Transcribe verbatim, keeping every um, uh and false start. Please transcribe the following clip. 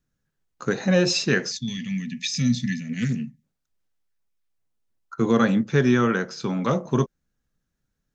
그 헤네시 엑소 이런 거 이제 비싼 술이잖아요. 그거랑 임페리얼 엑소인가? 그렇게